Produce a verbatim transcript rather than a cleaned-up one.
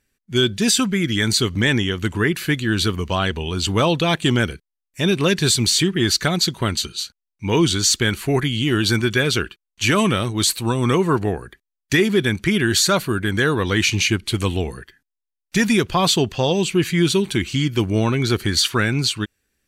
The disobedience of many of the great figures of the Bible is well documented, and it led to some serious consequences. Moses spent forty years in the desert. Jonah was thrown overboard. David and Peter suffered in their relationship to the Lord. Did the Apostle Paul's refusal to heed the warnings of his friends